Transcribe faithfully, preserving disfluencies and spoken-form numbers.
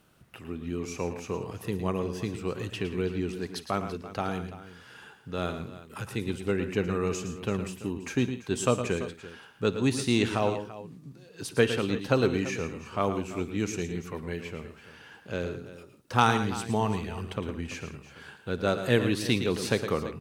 to reduce also. I think one of the things where H A reduced the expanded time, then I think it's very generous in terms to treat the subject, but we see how, especially television, how it's reducing information. Uh, time is money on television, uh, that every single second